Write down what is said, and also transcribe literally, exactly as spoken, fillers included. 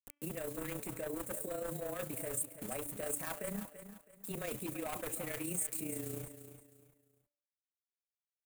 you know, learning to go with the flow more because life does happen. He might give you opportunities to